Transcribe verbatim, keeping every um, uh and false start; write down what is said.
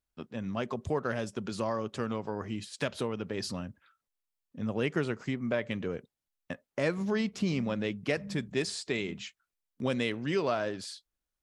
and Michael Porter has the bizarro turnover where he steps over the baseline, and the Lakers are creeping back into it. And every team, when they get to this stage, when they realize